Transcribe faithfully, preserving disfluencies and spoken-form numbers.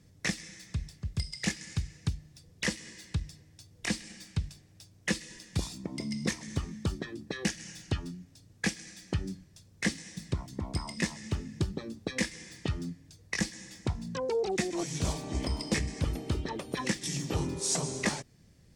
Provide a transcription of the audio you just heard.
What do you want?